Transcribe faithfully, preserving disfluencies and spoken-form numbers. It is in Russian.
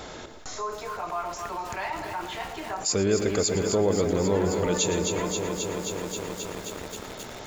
Советы косметолога для новых врачей.